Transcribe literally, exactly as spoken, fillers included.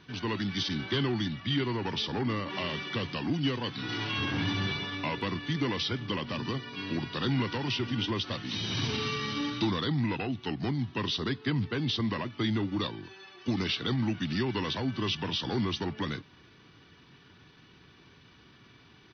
de la vint-i-cinquena Olimpíada de Barcelona a Catalunya Ràdio. A partir de les set de la tarda, portarem la torxa fins l'estadi. Donarem la volta al món per saber què en pensen de l'acte inaugural. Coneixerem l'opinió de les altres Barcelones del planeta.